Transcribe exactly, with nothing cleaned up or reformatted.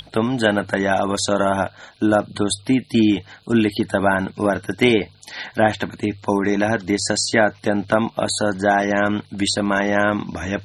तुम जनतया अवसरः लब्धोस्तीति उल्लिखितवान् वर्तते। राष्ट्रपति पौडेलः देशस्य अत्यन्तम् असजायां विषमायां भय